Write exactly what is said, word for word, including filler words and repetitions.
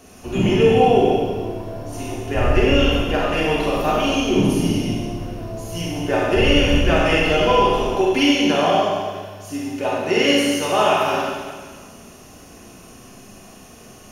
deux mille euros. Si vous perdez, vous perdez votre famille aussi. Si vous perdez, vous perdez également votre copine. Hein. Si vous perdez, ce sera la fin.